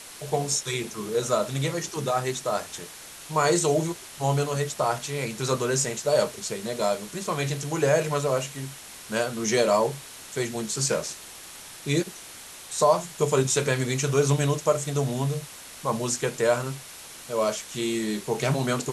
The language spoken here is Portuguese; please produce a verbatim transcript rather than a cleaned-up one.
o conceito, exato. Ninguém vai estudar Restart. Mas houve um fenômeno Restart entre os adolescentes da época, isso é inegável. Principalmente entre mulheres, mas eu acho que, né, no geral, fez muito sucesso. E só que eu falei do C P M vinte e dois, Um Minuto para o Fim do Mundo, uma música eterna. Eu acho que qualquer momento que